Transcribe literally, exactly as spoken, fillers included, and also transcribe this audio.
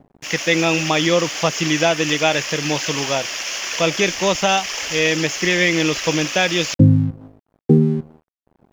que tengan mayor facilidad de llegar a este hermoso lugar. Cualquier cosa eh, me escriben en los comentarios.